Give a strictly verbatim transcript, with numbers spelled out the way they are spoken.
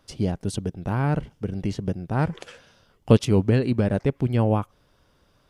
hiatus sebentar, berhenti sebentar. Coach Yobel ibaratnya punya waktu